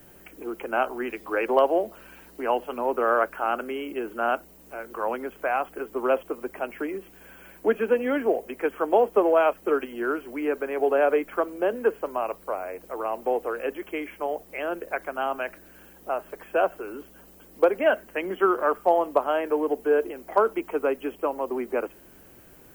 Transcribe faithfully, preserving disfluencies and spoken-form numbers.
who cannot read at grade level. We also know that our economy is not uh, growing as fast as the rest of the countries, which is unusual because for most of the last thirty years, we have been able to have a tremendous amount of pride around both our educational and economic uh, successes. But again, things are, are falling behind a little bit, in part because I just don't know that we've got a